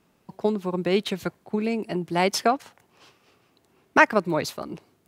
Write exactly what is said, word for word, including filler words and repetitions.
balkon voor een beetje verkoeling en blijdschap. Maak er wat moois van.